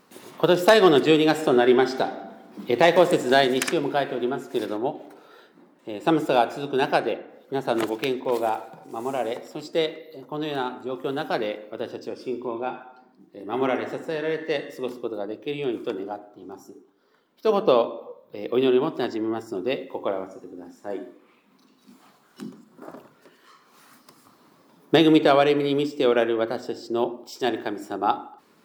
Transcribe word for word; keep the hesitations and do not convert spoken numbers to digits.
今年最後のじゅうにがつとなりました。大放節だいに週を迎えておりますけれども、寒さが続く中で皆さんのご健康が守られ、そしてこのような状況の中で私たちは信仰が守られ、支えられて過ごすことができるようにと願っています。一言お祈りをもって始めますので、心を合わせてください。恵みと憐れみに満ちておられる私たちの父なる神様、